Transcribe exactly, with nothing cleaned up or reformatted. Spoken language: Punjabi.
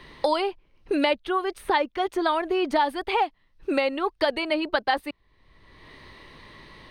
ਓਏ, ਮੈਟਰੋ ਵਿੱਚ ਸਾਈਕਲ ਚੱਲਾਉਣ ਦੀ ਇਜਾਜ਼ਤ ਹੈ। ਮੈਨੂੰ ਕਦੇ ਨਹੀਂ ਪਤਾ ਸੀ।